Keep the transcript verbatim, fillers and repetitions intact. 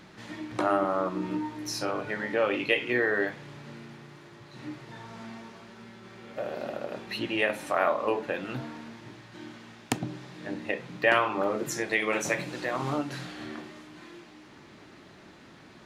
Um, so here we go. You get your uh, P D F file open and hit download. It's going to take about a second to download.